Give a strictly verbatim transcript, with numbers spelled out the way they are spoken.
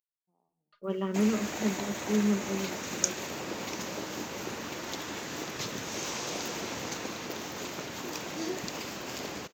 والّا أعمله أسهل بقى في يوم الأول وخلاص؟